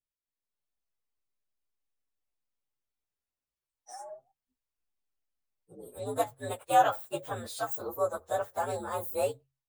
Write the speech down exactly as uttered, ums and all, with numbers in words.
انك تعرف تفهم الشخص اللي فوقك، تعرف تتعامل معاه ازاي،